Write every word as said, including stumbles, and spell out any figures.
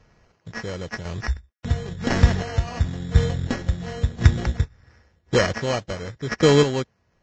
Let's see how that sounds. Yeah, it's a lot better. There's still a little